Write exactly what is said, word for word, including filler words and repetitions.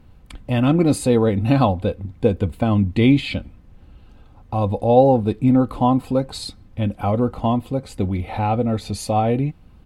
And I'm going to say right now that, that the foundation of all of the inner conflicts and outer conflicts that we have in our society